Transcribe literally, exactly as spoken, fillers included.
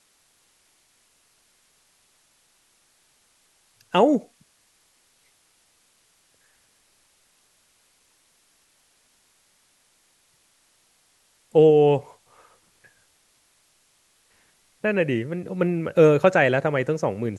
เอ้าโอ้นั่นน่ะดิมันมันเออเข้าใจแล้วทำไมต้องสองหมื่น